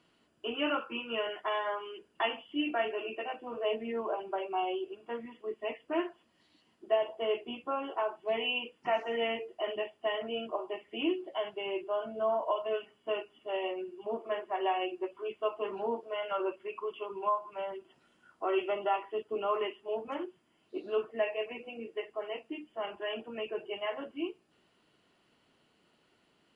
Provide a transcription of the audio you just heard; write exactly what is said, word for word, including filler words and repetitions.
In your opinion, um, I see by the literature review and by my interviews with experts that uh, people are very scattered understanding of the field, and they don't know other such um, movements like the free software movement or the free culture movement or even the access to knowledge movement. It looks like everything is disconnected, so I'm trying to make a genealogy.